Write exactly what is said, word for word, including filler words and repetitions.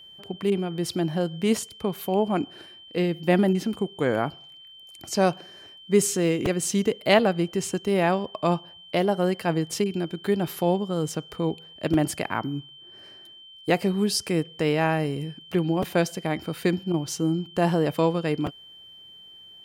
problemer, hvis man havde vidst på forhånd, øh, hvad man ligesom kunne gøre. Så hvis øh, jeg vil sige, det allervigtigste, det er jo at allerede i graviditeten at begynde at forberede sig på, at man skal amme. Jeg kan huske, da jeg øh, blev mor første gang for femten år siden, der havde jeg forberedt mig